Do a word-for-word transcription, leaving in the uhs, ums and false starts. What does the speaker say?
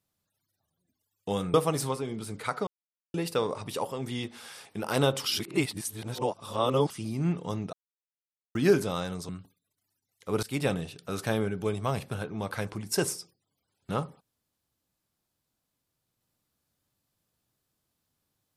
Und da fand ich sowas irgendwie ein bisschen kacke. Da habe ich auch irgendwie in einer Tusche und real sein und so. Aber das geht ja nicht. Also das kann ich mit dem Bull nicht machen. Ich bin halt nun mal kein Polizist. Ne?